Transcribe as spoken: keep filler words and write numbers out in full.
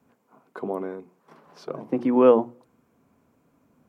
come on in. So I think he will.